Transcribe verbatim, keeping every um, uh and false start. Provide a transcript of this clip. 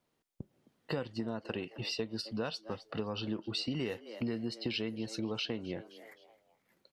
Координаторы и все государства приложили усилия для достижения соглашения.